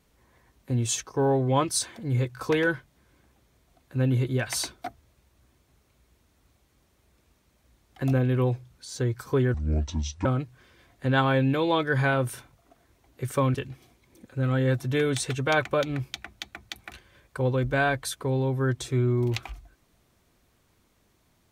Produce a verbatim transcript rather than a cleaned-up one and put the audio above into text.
and you scroll once and you hit clear, and then you hit yes. And then it'll say cleared once it's done. And now I no longer have a phone. And then all you have to do is hit your back button, go all the way back, scroll over to